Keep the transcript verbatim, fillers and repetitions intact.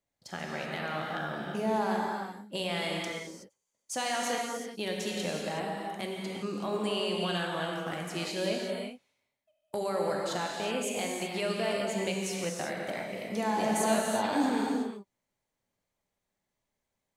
time right now. Um, yeah. And so I also, you know, teach yoga, and only one-on-one clients usually, or workshop based, and the yoga is mixed with art therapy. Yeah, yeah, I love so, that.